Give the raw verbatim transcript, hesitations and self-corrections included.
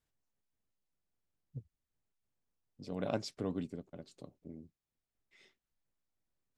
じゃあ俺アンチプログリッドだからちょっと、うん。